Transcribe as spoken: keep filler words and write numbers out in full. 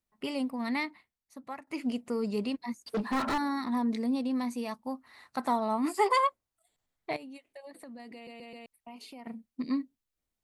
tapi lingkungannya suportif gitu. Jadi masih heeh, alhamdulillahnya jadi masih aku ketolong kayak gitu sebagai fresher. Mm-mm.